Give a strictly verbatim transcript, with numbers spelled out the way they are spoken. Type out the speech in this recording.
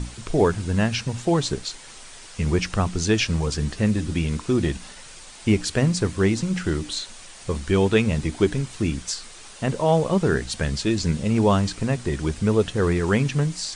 support of the national forces, in which proposition was intended to be included the expense of raising troops, of building and equipping fleets, and all other expenses in any wise connected with military arrangements